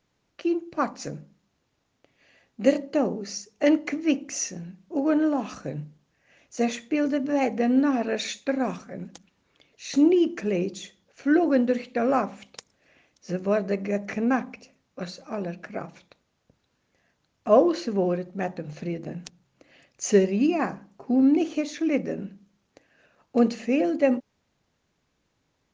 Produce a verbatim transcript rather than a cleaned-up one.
kinpatzen. Dertaus, en kviksen och en lachen. Zij speelden bij de nare strachen. Schneekleeds vlogen durch de Luft. Ze worden geknackt aus aller Kraft. Aus wordt het met dem Frieden. Zeria kom nicht geschlitten. Und fehl dem